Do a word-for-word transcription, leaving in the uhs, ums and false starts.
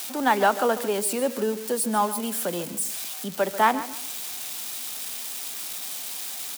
donar lloc a la creació de productes nous i diferents i, per tant,